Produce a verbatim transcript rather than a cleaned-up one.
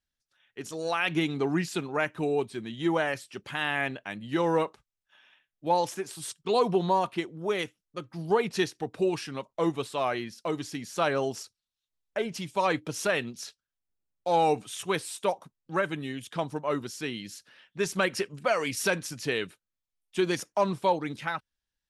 It's lagging the recent records in the U S, Japan, and Europe, whilst it's a global market with the greatest proportion of oversized overseas sales. eighty-five percent of Swiss stock revenues come from overseas. This makes it very sensitive to this unfolding cap